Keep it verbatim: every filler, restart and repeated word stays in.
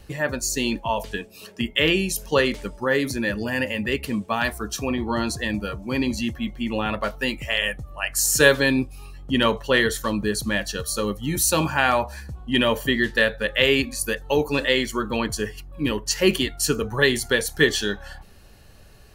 we haven't seen often. The A's played the Braves in Atlanta, and they combined for twenty runs, and the winning G P P lineup, I think, had like seven, you know, players from this matchup. So if you somehow, you know, figured that the A's, the Oakland A's were going to, you know, take it to the Braves' best pitcher,